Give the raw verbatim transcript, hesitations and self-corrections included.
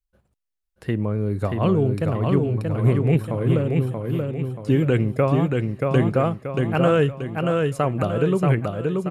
thì mọi người gõ mọi luôn người cái nội dung cái nội dung muốn khỏi lên muốn khỏi lên chứ đừng có chứ đừng có đừng có đừng anh ơi đừng anh ơi xong đợi đến lúc đợi đến lúc